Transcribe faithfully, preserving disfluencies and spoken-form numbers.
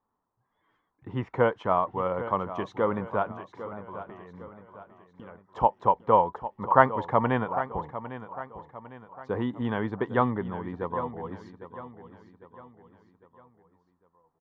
Heath Kirchart were kind of just going into that next level of being, you know, top top dog. McCrank was coming in at that point. So he, you know, he's a bit younger than all these other old boys.